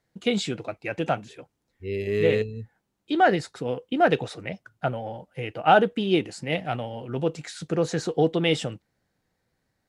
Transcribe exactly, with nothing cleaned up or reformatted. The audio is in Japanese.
研修とかってやってたんですよ。で今ですと、今でこそね、あのえーと、アールピーエー ですね、あのロボティクスプロセスオートメーション